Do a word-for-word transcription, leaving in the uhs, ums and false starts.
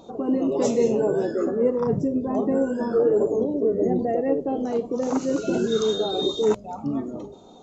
మీరు వచ్చిందంటే నేను డైరెక్టర్ నా ఇప్పుడు ఏం చేస్తాను మీరు